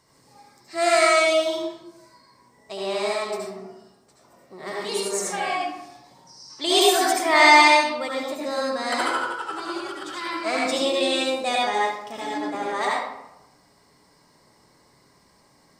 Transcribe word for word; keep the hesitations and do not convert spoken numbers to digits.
Hi! Ayan. Please subscribe. Please subscribe. Wala sa goma. Ang dapat, karapat dapat.